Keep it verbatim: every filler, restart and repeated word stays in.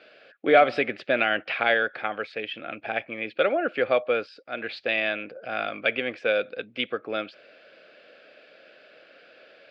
We obviously could spend our entire conversation unpacking these, but I wonder if you'll help us understand um, by giving us a, a deeper glimpse